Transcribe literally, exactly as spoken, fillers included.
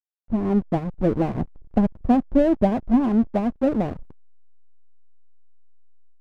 com slash weight loss. That's pressprose dot com slash weight loss.